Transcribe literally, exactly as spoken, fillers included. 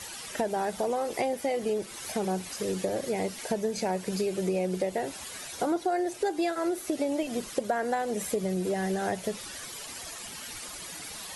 kadar falan en sevdiğim sanatçıydı. Yani kadın şarkıcıydı diyebilirim. Ama sonrasında bir anda silindi gitti. Benden de silindi yani artık.